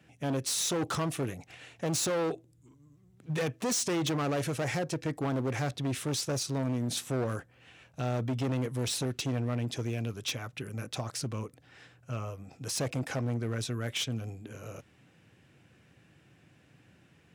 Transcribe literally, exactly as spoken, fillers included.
And it's so comforting. And so at this stage of my life, if I had to pick one, it would have to be First Thessalonians four, uh, beginning at verse thirteen and running till the end of the chapter. And that talks about um, the second coming, the resurrection, and uh,